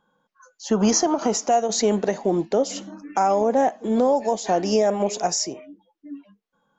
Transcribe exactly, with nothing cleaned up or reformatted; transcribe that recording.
Si hubiésemos estado siempre juntos, ahora no gozaríamos así.